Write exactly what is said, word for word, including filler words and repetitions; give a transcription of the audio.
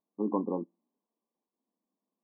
el control.